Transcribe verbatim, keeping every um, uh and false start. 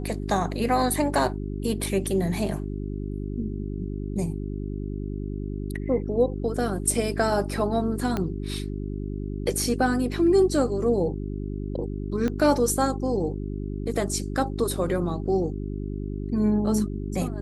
좋겠다. 이런 생각이 들기는 해요. 음. 네. 그리고 무엇보다 제가 경험상 지방이 평균적으로 어, 물가도 싸고 일단 집값도 저렴하고 어, 음, 네.